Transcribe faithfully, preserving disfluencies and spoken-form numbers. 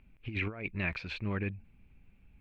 "He's right," Naxa snorted.